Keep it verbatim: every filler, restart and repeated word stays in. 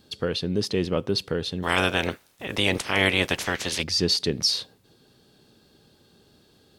person, this day is about this person, rather than the entirety of the church's existence.